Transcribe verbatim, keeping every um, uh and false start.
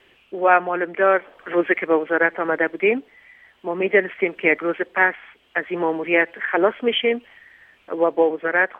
و معلومدار روزی که به وزارت آمده بودیم ما می دانستیم که یک روز پس از این ماموریت خلاص میشیم و با وزارت